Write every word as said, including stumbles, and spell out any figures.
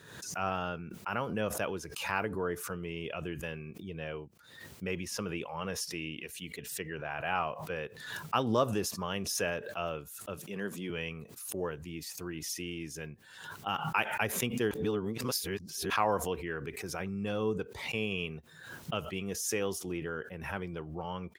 Um, I don't know if that was a category for me other than, you know, maybe some of the honesty, if you could figure that out. But I love this mindset of of interviewing for these three C's. And uh, I, I think there's powerful here, because I know the pain of being a sales leader and having the wrong